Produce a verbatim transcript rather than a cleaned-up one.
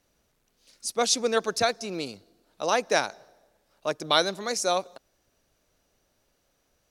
Especially when they're protecting me. I like that. I like to buy them for myself.